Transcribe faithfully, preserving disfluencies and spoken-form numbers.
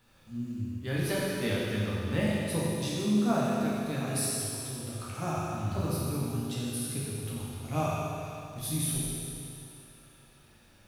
うん。やりたくてやってんだもんね。そう、自分がやりたくて愛してることだから、うん。ただそれを毎日やり続けてることなんだから、別にそう